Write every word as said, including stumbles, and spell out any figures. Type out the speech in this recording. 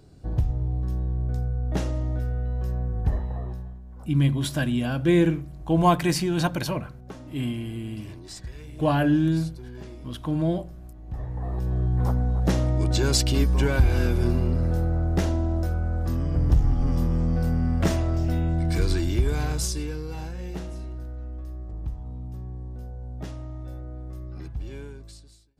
Y me gustaría ver cómo ha crecido esa persona. Eh, cuál, pues cómo... We'll just keep driving. Because of you I see a light.